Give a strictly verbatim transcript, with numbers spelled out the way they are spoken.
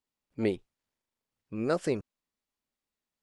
Me. Nothing.